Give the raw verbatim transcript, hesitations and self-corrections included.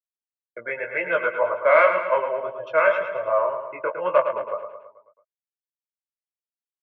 We binne minder van mekaar as oer de sensasjeferhalen dy't de oandacht lûke.